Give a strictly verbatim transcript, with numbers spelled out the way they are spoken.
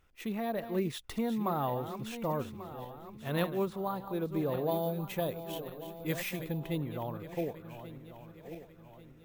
She had at least ten miles of starting with, and it was likely to be a long chase if she continued on her course.